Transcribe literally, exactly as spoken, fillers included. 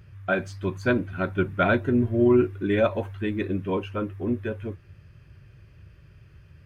Als Dozent hatte Balkenhol Lehraufträge in Deutschland und der Türkei.